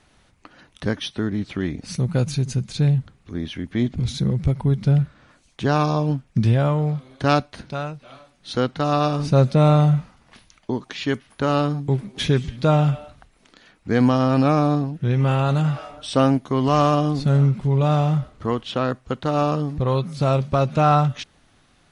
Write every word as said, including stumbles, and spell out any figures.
Text thirty-three. Sloka třicet tři. Please repeat. Prosím, opakujte. Djau. Djau. Tat. Tat. Sata. Sata. Ukshipta. Ukshipta. Vimana. Vimana. Sankula. Sankula. Protsarpata. Protsarpata.